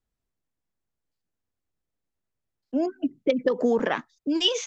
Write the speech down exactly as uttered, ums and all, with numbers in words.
Ni se te ocurra, ni